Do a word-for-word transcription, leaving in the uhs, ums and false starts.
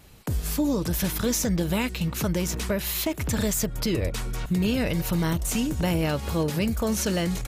Voel de verfrissende werking van deze perfecte receptuur. Meer informatie bij jouw ProWin-consulent